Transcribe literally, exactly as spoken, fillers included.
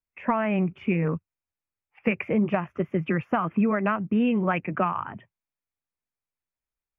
trying to fix injustices yourself. You are not being like a God.